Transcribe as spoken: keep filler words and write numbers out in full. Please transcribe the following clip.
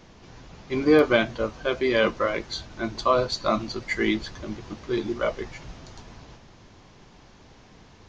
In the event of heavy air brakes, entire stands of trees can be completely ravaged.